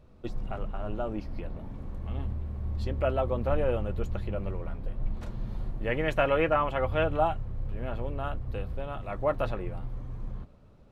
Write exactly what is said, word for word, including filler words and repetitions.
Al, al lado izquierdo, ¿vale? Siempre al lado contrario de donde tú estás girando el volante. Y aquí en esta glorieta vamos a coger la primera, segunda, tercera, la cuarta salida.